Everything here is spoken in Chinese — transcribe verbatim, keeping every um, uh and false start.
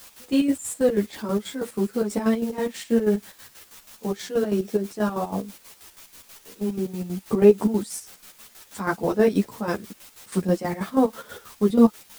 第一次尝试伏特加应该是我试了一个叫嗯 Grey Goose 法国的一款伏特加，然后我就